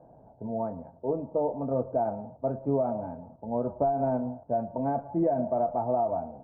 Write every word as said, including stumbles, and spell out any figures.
semuanya untuk meneruskan perjuangan, pengorbanan, dan pengabdian para pahlawan